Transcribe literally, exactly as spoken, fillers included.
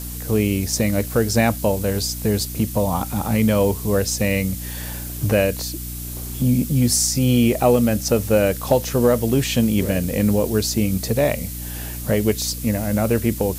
saying, like, for example, there's there's people I, I know who are saying that you you see elements of the Cultural Revolution even right. in what we're seeing today, right? Which, you know, and other people